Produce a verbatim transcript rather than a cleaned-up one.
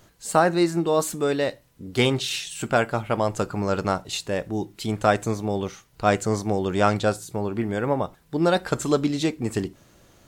Sideways'in doğası böyle genç süper kahraman takımlarına, işte bu Teen Titans mı olur, Titans mı olur, Young Justice mi olur bilmiyorum ama bunlara katılabilecek nitelik.